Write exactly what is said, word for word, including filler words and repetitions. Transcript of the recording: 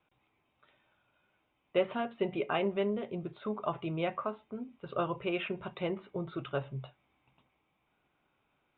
Deshalb sind die Einwände in Bezug auf die Mehrkosten des europäischen Patents unzutreffend.